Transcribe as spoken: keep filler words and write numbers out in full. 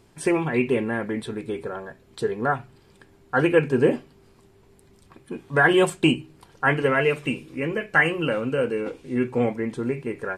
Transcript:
Maximum height என்ன அப்படின்னு சொல்லி கேட்குறாங்க. சரிங்களா, அதுக்கடுத்தது value of D and the value of D எந்த டைமில் வந்து அது இருக்கும் அப்படின்னு சொல்லி கேட்குறாங்க.